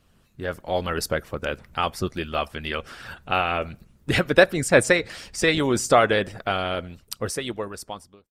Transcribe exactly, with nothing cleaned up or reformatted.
You have all my respect for that. Absolutely love Vineal. Um, yeah, but that being said, say say you started, um, or say you were responsible.